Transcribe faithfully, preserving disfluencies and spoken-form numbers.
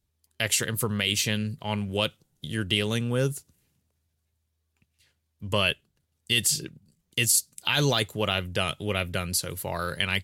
extra information on what you're dealing with. But it's it's I like what I've done what I've done so far, and I